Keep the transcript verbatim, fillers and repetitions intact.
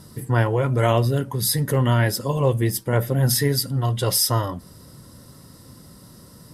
If my web browser could synchronize all of its preferences, not just some.